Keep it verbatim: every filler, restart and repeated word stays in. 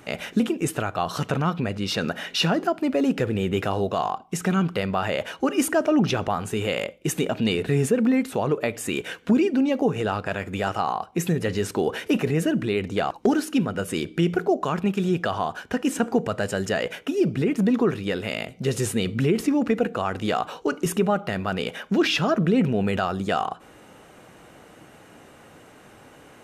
लेकिन इस तरह का खतरनाक मैजिशियन शायद आपने पहले कभी नहीं देखा होगा। इसका नाम टेम्बा है और इसका ताल्लुक जापान से है। इसने अपने रेजर ब्लेड स्वॉलो एक्ट से पूरी दुनिया को हिला कर रख दिया था। इसने जजेस को एक रेजर ब्लेड दिया और उसकी मदद से पेपर को काटने के लिए कहा ताकि सबको पता चल जाए कि ये ब्लेड्स बिल्कुल रियल हैं। जजेस ने ब्लेड से वो पेपर काट दिया और इसके बाद टेम्बा ने वो शार्प ब्लेड मुंह में डाल लिया।